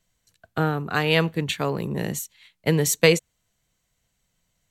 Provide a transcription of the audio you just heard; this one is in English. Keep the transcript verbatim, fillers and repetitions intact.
Um, I am controlling this, and the space